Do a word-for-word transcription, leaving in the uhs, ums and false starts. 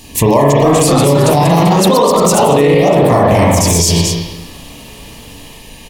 for large purchases over time, as well as consolidating other card balances.